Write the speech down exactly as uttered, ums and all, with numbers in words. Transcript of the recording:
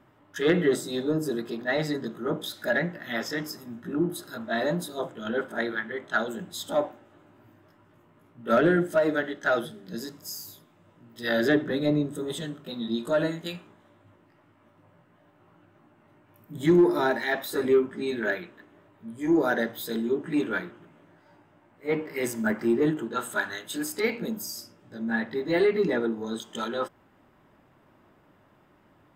Trade receivables recognized in the group's current assets includes a balance of five hundred thousand. Stop. five hundred thousand. Does it does it bring any information? Can you recall anything? You are absolutely right. You are absolutely right. It is material to the financial statements. The materiality level was